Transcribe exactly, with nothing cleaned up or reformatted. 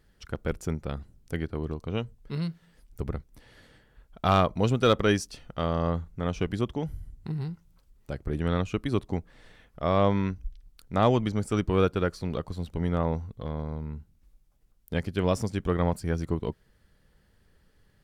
Čaká percentá. Tak je to úrilka, že? Mhm. Dobre. A môžeme teda prejsť uh, na našu epizódku? Mhm. Tak prejdeme na našu epizódku. Um, na úvod by sme chceli povedať, teda, ako som, ako som spomínal, um, nejaké tie vlastnosti programovacích jazykov.